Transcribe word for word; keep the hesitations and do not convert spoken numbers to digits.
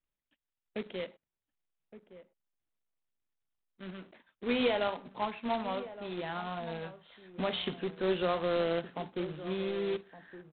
Ok, ok. Mhm. Oui, alors franchement moi aussi, hein, euh, moi je suis plutôt genre euh, fantasy,